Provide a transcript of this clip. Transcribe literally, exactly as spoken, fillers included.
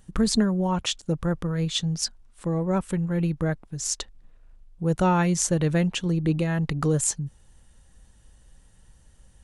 The prisoner watched the preparations for a rough-and-ready breakfast, with eyes that eventually began to glisten.